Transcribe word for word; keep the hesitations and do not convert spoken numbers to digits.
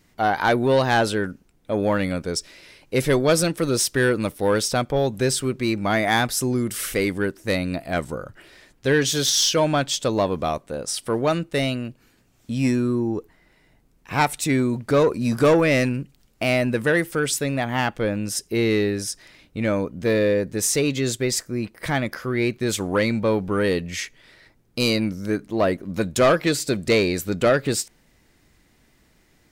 uh, I will hazard a warning on this. If it wasn't for the Spirit in the Forest Temple, this would be my absolute favorite thing ever. There's just so much to love about this. For one thing, you have to go, you go in, and the very first thing that happens is, you know, the the sages basically kind of create this rainbow bridge in the, like, the darkest of days, the darkest